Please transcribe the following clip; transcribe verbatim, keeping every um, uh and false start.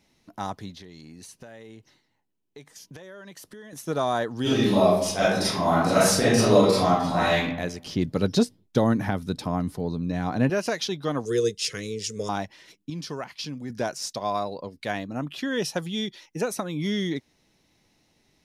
R P Gs. They ex they are an experience that I really loved at the time, that I spent a lot of time playing as a kid, but I just don't have the time for them now. And it has actually kind of really changed my interaction with that style of game. And I'm curious, have you, is that something you